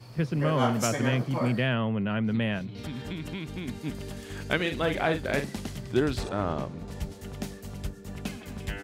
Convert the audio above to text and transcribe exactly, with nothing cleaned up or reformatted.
piss and moan about the man keeping me down when I'm the man. I mean, like, I, I there's, um,